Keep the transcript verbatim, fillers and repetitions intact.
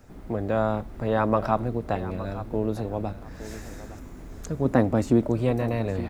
เหมือนจะพยายามบังคับให้กูแต่งแล้วกูรู้สึกว่าแบบถ้ากูแต่งไปชีวิตกูเฮี้ยนแน่ๆเลย